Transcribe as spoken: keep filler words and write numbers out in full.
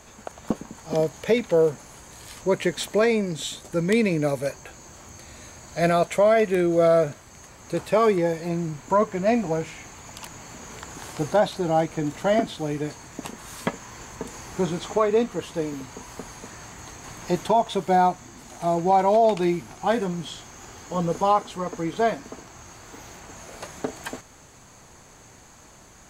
of paper which explains the meaning of it. And I'll try to, uh, to tell you in broken English the best that I can translate it, because it's quite interesting. It talks about uh, what all the items on the box represent.